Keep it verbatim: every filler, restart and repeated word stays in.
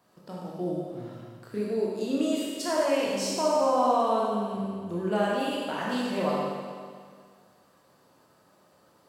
거고, 그리고 이미 수차례 십억 원 논란이 많이 돼왔